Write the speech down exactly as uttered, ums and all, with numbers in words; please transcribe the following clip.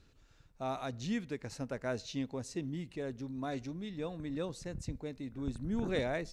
a, a dívida que a Santa Casa tinha com a CEMIG, que era de mais de um milhão, um milhão cento e cinquenta e dois mil reais,